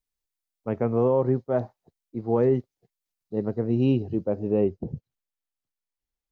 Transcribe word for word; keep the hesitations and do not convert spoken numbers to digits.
Mae ganddo fo rywbeth i ddweud, neu mae ganddi hi rywbeth i ddeud.